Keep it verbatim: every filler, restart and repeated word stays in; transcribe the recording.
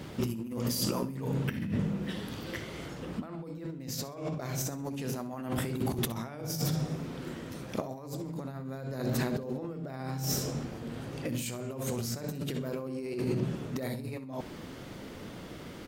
میون اسلامی رو من با یه مثال بحثم رو که زمانم خیلی کوتاه هست آغاز میکنم و در تداوم بحث انشاءالله فرصتی که برای دهه ما